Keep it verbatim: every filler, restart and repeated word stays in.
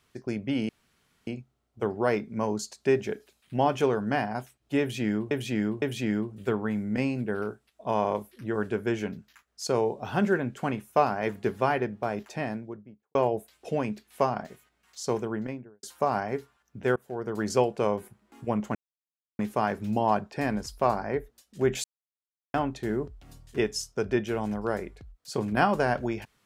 basically be the rightmost digit. Modular math gives you, gives you, gives you the remainder of your division. So one hundred twenty-five divided by ten would be twelve point five. So the remainder is five. Therefore, the result of one hundred twenty-five mod ten is five, which down to it's the digit on the right. So now that we